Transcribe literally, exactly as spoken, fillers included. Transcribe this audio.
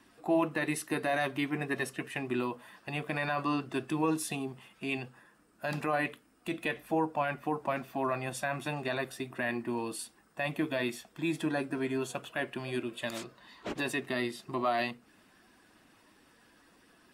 code that is that I've given in the description below, and you can enable the dual SIM in Android KitKat four point four point four on your Samsung Galaxy Grand Duos. Thank you guys. Please do like the video, subscribe to my YouTube channel. That's it guys. Bye bye.